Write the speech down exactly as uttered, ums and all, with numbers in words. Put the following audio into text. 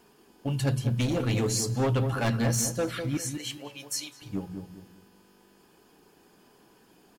Unter Tiberius wurde Praeneste schließlich Municipium.